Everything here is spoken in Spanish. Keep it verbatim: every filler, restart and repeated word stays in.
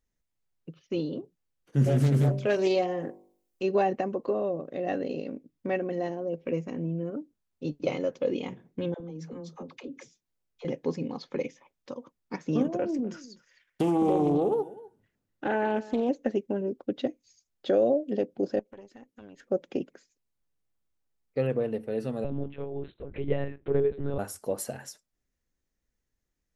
Sí, el otro día igual tampoco era de mermelada de fresa ni nada. Y ya el otro día mi mamá hizo unos hotcakes que le pusimos fresa y todo, así en trocitos. ¿Tú? Así es, así como lo escuchas. Yo le puse fresa a mis hotcakes. Qué rebelde, pero eso me da mucho gusto que ya pruebes nuevas cosas.